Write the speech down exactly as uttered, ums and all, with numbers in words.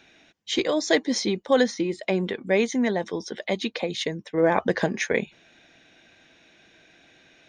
She also pursued policies aimed at raising the levels of education throughout the country.